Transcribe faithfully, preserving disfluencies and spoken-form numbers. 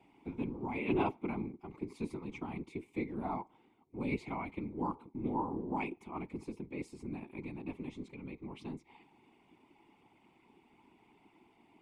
I've been right enough, but I'm, I'm consistently trying to figure out ways how I can work more right on a consistent basis, and that, again, that definition is going to make more sense.